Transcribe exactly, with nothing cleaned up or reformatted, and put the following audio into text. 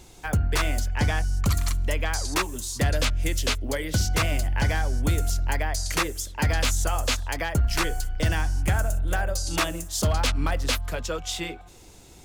got bands, I got, they got rulers that'll hit you where you stand. I got whips, I got clips, I got sauce, I got drip, and I got a lot of money, so I might just cut your chick.